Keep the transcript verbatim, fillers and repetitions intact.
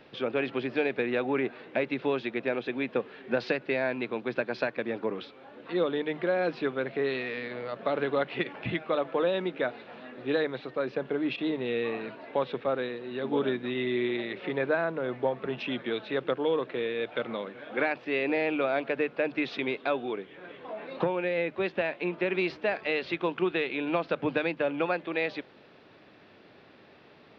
Sono a tua disposizione per gli auguri ai tifosi che ti hanno seguito da sette anni con questa casacca biancorossa. Io li ringrazio perché, a parte qualche piccola polemica, direi che mi sono stati sempre vicini e posso fare gli auguri di fine d'anno e un buon principio, sia per loro che per noi. Grazie Nello, anche a te tantissimi auguri. Con questa intervista eh, si conclude il nostro appuntamento al novantunesimo.